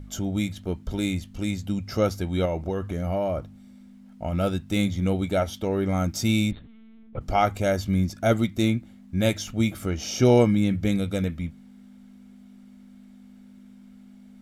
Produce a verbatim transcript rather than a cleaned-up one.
two weeks, but please, please do trust that we are working hard on other things. You know, we got storyline teas. The podcast means everything. Next week, for sure, me and Bing are going to be